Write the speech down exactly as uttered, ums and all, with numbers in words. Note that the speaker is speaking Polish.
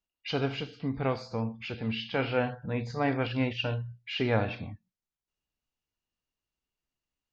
Przede wszystkim prosto, przy tym szczerze, no i co najważniejsze, przyjaźnie.